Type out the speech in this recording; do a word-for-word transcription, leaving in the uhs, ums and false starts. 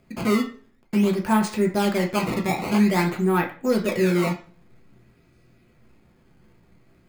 Okay, we need to pass through Baggo Bus about sundown tonight, or a bit earlier.